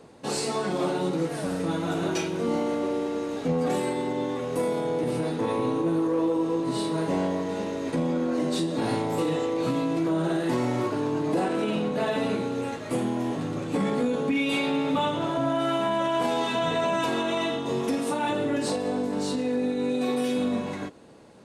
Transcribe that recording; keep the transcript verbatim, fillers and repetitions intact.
Someone would find if I made the road this right, and tonight can be my lucky night. You could be mine if I present you